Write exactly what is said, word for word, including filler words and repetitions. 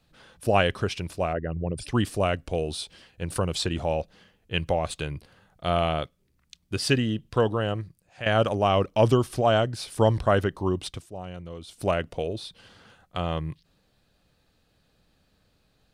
fly a Christian flag on one of three flagpoles in front of City Hall in Boston. Uh, the city program had allowed other flags from private groups to fly on those flagpoles. Um,